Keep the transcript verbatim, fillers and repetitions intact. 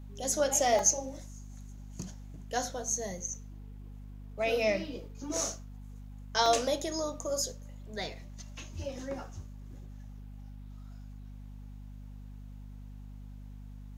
Guess what it says? Guess what it says? Right here. Read it. Come on. I'll make it a little closer. There. Okay, hurry up.